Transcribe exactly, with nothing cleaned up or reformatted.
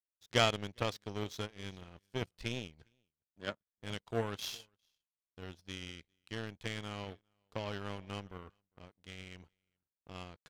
got them in Tuscaloosa in uh, fifteen. Yep. And, of course, there's the Garantano Call Your Own Number uh, game uh,